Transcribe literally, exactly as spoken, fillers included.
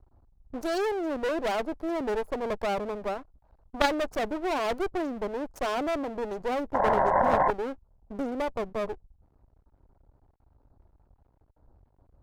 జేఎన్యూలో రాజకీయ నిరసనల కారణంగా వాళ్ల చదువు ఆగిపోయిందని చాలా మంది నిజాయితీ గల విద్యార్థులు ధీమా పడ్డారు.